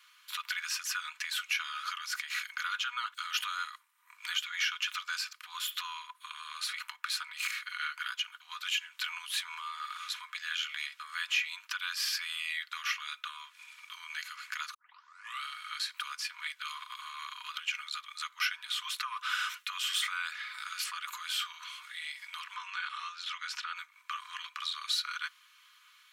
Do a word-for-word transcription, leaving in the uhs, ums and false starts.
sto trideset sedam tisuća hrvatskih građana, što je nešto više od četrdeset posto svih popisanih građana. U određenim trenucima smo bilježili veći interes i došlo je do, do nekakvih kratkih situacijama i do određenog zagušenja sustava. To su sve stvari koje su i normalne, ali s druge strane vrlo brzo se re...